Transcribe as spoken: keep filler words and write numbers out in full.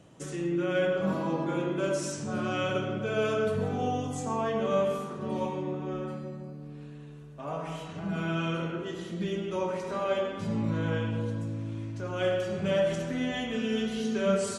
In den Augen des Herrn der Tod seiner Frommen. Ach Herr, ich bin doch dein Knecht, dein Knecht bin ich des